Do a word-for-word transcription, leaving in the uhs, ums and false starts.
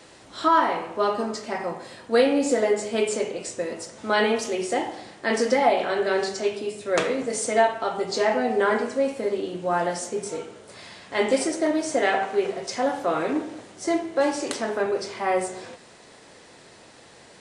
Hi, welcome to Cackle. We're New Zealand's headset experts. My name's Lisa, and today I'm going to take you through the setup of the Jabra ninety-three thirty E wireless headset. And this is going to be set up with a telephone, some basic telephone which has